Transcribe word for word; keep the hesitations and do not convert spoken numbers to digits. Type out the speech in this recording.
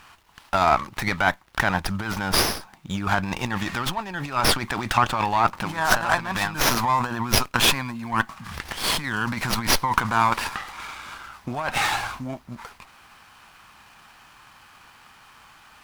um, to get back kind of to business, you had an interview. There was one interview last week that we talked about a lot. That yeah, we I mentioned advance. this as well, that it was a shame that you weren't here because we spoke about what... W-